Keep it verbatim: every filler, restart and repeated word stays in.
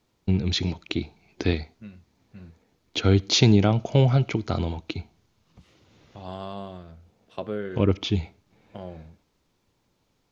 음식 먹기 대 음, 음. 절친이랑 콩 한쪽 나눠 먹기. 아, 밥을, 어렵지? 어,